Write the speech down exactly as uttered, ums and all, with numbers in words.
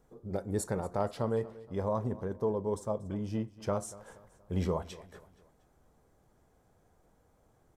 dneska natáčame, je hlavne preto, lebo sa blíži čas lyžovačiek.